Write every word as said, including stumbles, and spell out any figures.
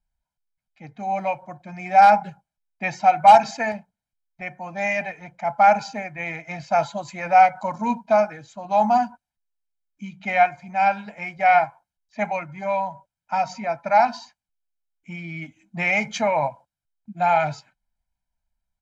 que tuvo la oportunidad de salvarse, de poder escaparse de esa sociedad corrupta de Sodoma, y que al final ella se volvió hacia atrás y de hecho las